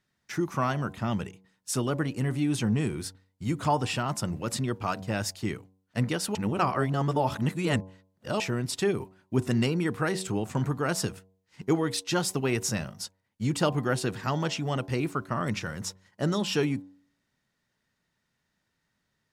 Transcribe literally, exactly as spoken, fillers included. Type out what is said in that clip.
True crime or comedy, celebrity interviews or news, you call the shots on what's in your podcast queue. And guess what? Insurance too, with the Name Your Price tool from Progressive. It works just the way it sounds. You tell Progressive how much you want to pay for car insurance, and they'll show you